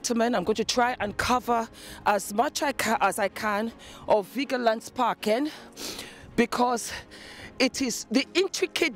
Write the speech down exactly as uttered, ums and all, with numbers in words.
I'm going to try and cover as much I can, as I can of Vigeland's parking, because it is the intricate